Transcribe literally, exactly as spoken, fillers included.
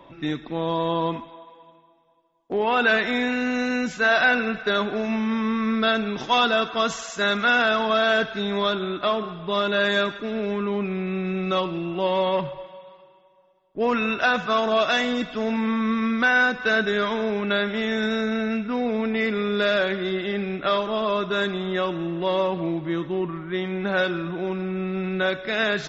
انتقام ولئن سألتهم من خلق السماوات والأرض ليقولن الله قل أفرأيتم ما تدعون من دون الله إن أرادني الله بضر هل هن كاشفات